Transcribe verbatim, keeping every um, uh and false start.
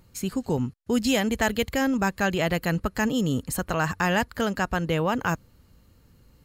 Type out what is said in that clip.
Si hukum. Ujian ditargetkan bakal diadakan pekan ini setelah alat kelengkapan Dewan atau